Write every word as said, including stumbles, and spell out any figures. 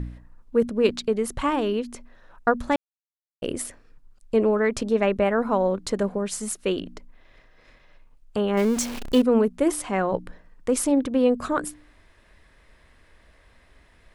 with which it is paved are placed in order to give a better hold to the horse's feet. And even with this help, they seem to be in constant